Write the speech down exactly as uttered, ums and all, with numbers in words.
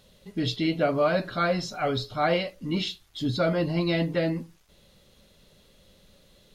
Besteht der Wahlkreis aus drei nicht zusammenhängenden